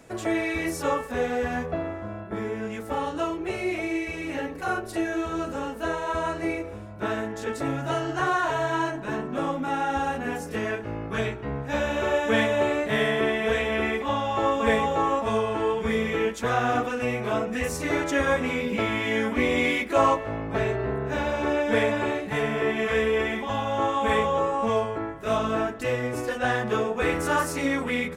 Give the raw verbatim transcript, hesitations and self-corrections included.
A tree so fair, will you follow me and come to the valley? Venture to the land that no man has dared. Wait, hey, wait, hey, wait, oh, wait, oh, we're traveling on this here journey. Here we go. Wait, hey, wait, hey, oh, wait, oh, the distant land awaits us. Here we go.